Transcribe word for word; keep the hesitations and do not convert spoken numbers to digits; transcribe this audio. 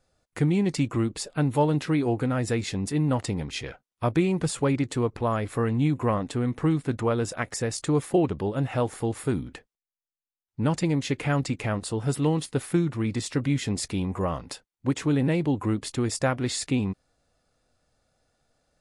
Community groups and voluntary organisations in Nottinghamshire are being persuaded to apply for a new grant to improve the dwellers' access to affordable and healthful food. Nottinghamshire County Council has launched the Food Redistribution Scheme grant, which will enable groups to establish schemes